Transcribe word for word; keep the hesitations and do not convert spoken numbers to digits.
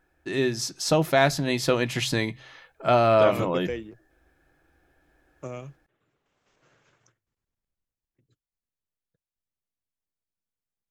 is so fascinating, so interesting. Um, Definitely. Uh,